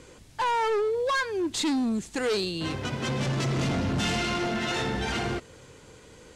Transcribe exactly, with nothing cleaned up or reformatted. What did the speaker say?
Uh, one, two, three.